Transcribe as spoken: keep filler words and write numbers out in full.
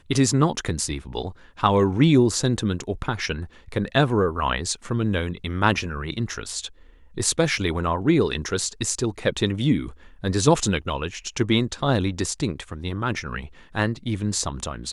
It is not conceivable how a real sentiment or passion can ever arise from a known imaginary interest, especially when our real interest is still kept in view and is often acknowledged to be entirely distinct from the imaginary and even sometimes